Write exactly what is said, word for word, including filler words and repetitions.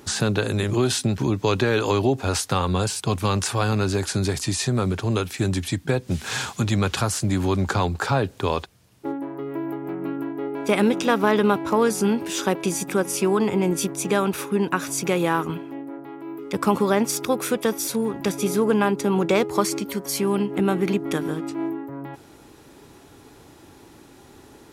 Center in dem größten Bordell Europas damals. Dort waren zweihundertsechsundsechzig Zimmer mit hundertvierundsiebzig Betten. Und die Matratzen, die wurden kaum kalt dort. Der Ermittler Waldemar Paulsen beschreibt die Situation in den siebziger und frühen achtziger Jahren. Der Konkurrenzdruck führt dazu, dass die sogenannte Modellprostitution immer beliebter wird.